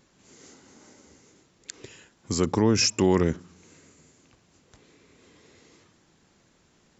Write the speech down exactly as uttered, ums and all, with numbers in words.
закрой шторы